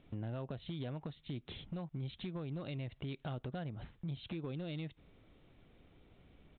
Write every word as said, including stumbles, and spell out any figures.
長岡市山越地域の錦鯉の エヌエフティー アートがあります。錦鯉の エヌエフティー